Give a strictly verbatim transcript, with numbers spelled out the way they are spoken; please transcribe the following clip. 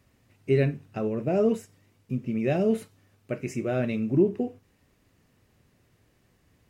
Eran abordados, intimidados, participaban en grupo